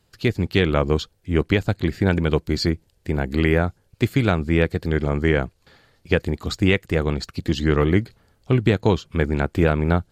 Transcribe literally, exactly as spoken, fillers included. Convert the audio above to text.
και Εθνική Ελλάδος, η οποία θα κληθεί να αντιμετωπίσει την Αγγλία, τη Φιλανδία και την Ιρλανδία. Για την εικοστή έκτη αγωνιστική της EuroLeague, ο Ολυμπιακός με δυνατή άμυνα